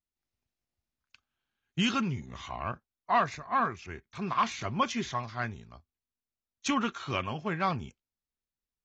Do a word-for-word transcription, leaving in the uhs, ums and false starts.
一个女孩二十二岁，她拿什么去伤害你呢？就是可能会让你